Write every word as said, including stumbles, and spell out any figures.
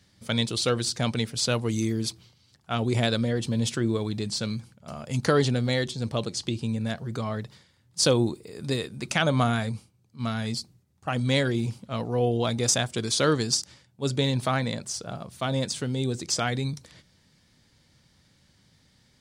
financial services company for several years. Uh, we had a marriage ministry where we did some uh, encouraging of marriages and public speaking in that regard. So the the kind of my my primary uh, role, I guess, after the service was being in finance. Uh, finance for me was exciting.